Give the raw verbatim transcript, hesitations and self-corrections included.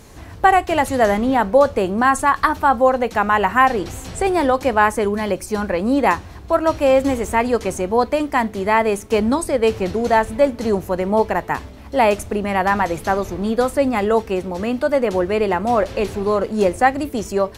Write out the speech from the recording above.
para que la ciudadanía vote en masa a favor de Kamala Harris. Señaló que va a ser una elección reñida, por lo que es necesario que se vote en cantidades que no se deje dudas del triunfo demócrata. La ex primera dama de Estados Unidos señaló que es momento de devolver el amor, el sudor y el sacrificio